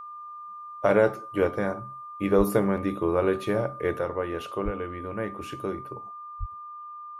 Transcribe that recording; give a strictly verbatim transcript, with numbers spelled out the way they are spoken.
Harat joatean, Idauze-Mendiko udaletxea eta Arbailla eskola elebiduna ikusiko ditugu.